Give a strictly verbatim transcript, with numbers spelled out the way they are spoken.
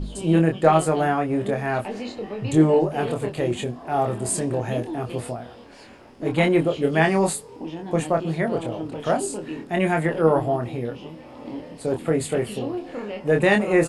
unit does allow you to have dual amplification out of the single head amplifier. Again, you've got your manual push button here, which I'll press, and you have your error horn here. So it's pretty straightforward. There then is